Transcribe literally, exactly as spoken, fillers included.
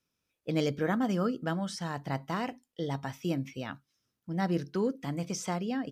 En el programa de hoy vamos a tratar la paciencia, una virtud tan necesaria y